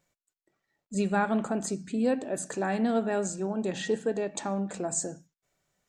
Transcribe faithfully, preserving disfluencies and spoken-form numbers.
Sie waren konzipiert als kleinere Version der Schiffe der Town-Klasse.